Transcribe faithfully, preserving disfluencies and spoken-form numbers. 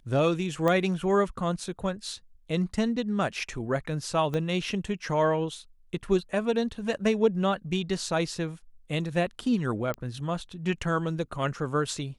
though these writings were of consequence, intended much to reconcile the nation to Charles, it was evident that they would not be decisive, and that keener weapons must determine the controversy.